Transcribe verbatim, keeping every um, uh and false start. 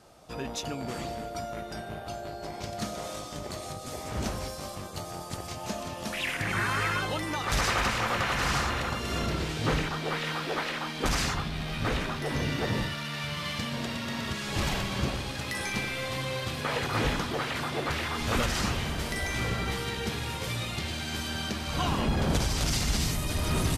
펼치는군.